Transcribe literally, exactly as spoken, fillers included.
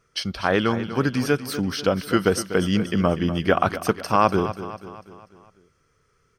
Durch Teilung wurde dieser Zustand für West-Berlin immer weniger akzeptabel.